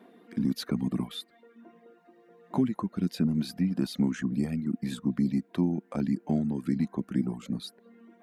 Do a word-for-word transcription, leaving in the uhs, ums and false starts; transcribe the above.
ljudska modrost. Kolikokrat se nam zdi, da smo v življenju izgubili to ali ono veliko priložnost,